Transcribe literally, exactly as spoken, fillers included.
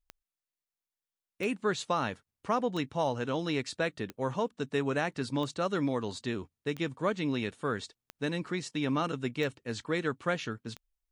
eight verse five, probably Paul had only expected or hoped that they would act as most other mortals do, they give grudgingly at first, then increase the amount of the gift as greater pressure is